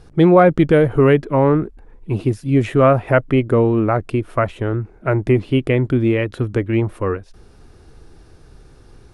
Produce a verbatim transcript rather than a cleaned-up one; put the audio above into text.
Meanwhile, Peter hurried on in his usual happy-go-lucky fashion until he came to the edge of the green forest.